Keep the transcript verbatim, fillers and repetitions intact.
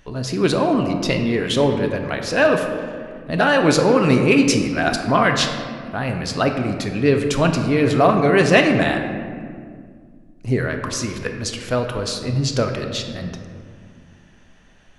Well, as he was only ten years older than myself, and I was only eighteen last March, I am as likely to live twenty years longer as any man. Here I perceived that Mister Felt was in his dotage, and